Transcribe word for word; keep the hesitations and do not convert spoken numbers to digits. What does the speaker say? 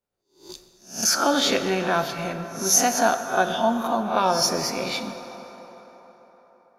A scholarship named after him was set up by the Hong Kong Bar Association.